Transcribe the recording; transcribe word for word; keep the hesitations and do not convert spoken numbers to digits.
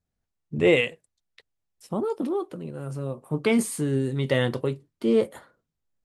で、その後どうだったんだっけな、そう、保健室みたいなとこ行って、